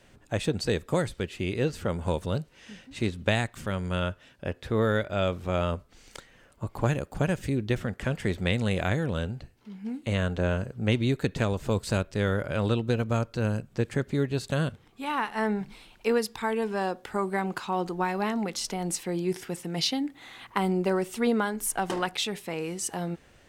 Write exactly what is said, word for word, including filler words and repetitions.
I shouldn't say of course, but she is from Hovland. Mm-hmm. She's back from uh, a tour of uh, well, quite a, quite a few different countries, mainly Ireland. Mm-hmm. And uh, maybe you could tell the folks out there a little bit about uh, the trip you were just on. Yeah, um, it was part of a program called Y WAM, which stands for Youth with a Mission. And there were three months of a lecture phase. Um,